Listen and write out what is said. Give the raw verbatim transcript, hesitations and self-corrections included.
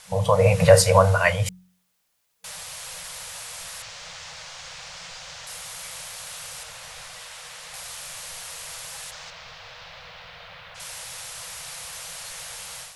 工作里比较喜欢哪一些？